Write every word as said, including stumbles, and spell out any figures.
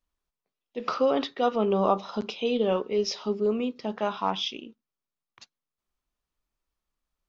The current governor of Hokkaido is Harumi Takahashi.